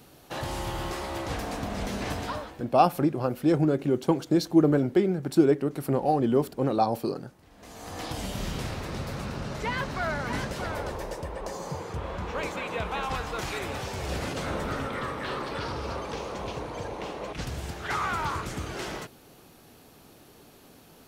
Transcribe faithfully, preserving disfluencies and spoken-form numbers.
Men bare fordi du har en flere hundrede kilo tung snescooter mellem benene, betyder det ikke, at du ikke kan få noget ordentlig luft under lavfødderne.